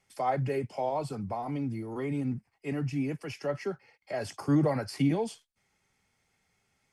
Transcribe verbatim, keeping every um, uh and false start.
five-day pause on bombing the Iranian energy infrastructure has crude on its heels?